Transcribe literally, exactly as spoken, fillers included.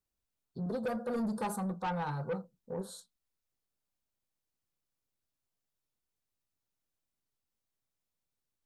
E obrigado pela indicação do Pá na Água. Oxe.